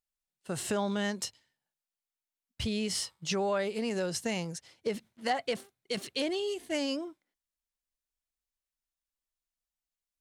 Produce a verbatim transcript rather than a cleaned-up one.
fulfillment, peace, joy, any of those things. If that, if, if anything